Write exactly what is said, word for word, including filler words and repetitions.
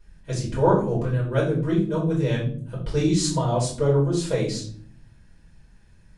As he tore it open and read the brief note within, a pleased smile spread over his face.